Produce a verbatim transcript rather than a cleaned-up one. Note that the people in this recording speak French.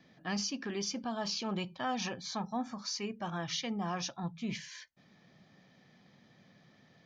ainsi que les séparations d'étages sont renforcées par un chaînage en tuf.